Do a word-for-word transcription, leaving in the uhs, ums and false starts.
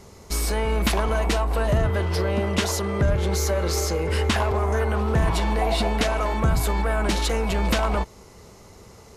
Feel like I'll forever dream, just emerging, set a scene. Power in imagination, got all my surroundings changing, found a